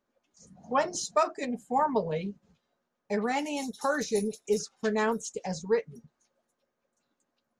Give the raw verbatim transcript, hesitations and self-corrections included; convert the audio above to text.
When spoken formally, Iranian Persian is pronounced as written.